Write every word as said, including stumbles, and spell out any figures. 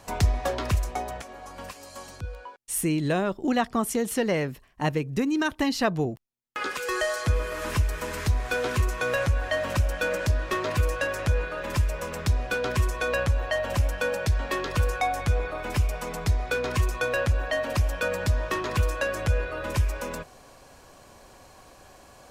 C'est l'heure où l'arc-en-ciel se lève avec Denis Martin-Chabot.